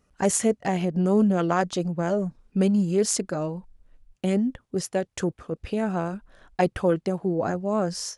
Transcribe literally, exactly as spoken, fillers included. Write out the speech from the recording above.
I said I had known her lodging well many years ago, and with that to prepare her, I told her who I was.